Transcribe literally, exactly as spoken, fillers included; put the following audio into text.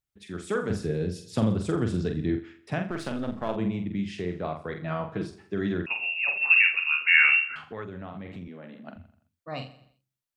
your services, some of the services that you do, ten percent of them probably need to be shaved off right now because they're either or they're not making you any money. Right.